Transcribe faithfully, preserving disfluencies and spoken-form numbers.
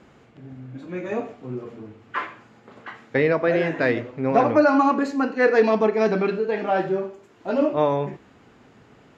Masumay kayo? Wala po. Kanina pa hinihintay. Dapat ano? Pala mga best man care tayo, mga barkada, meron dito tayong radyo. Ano? Oo.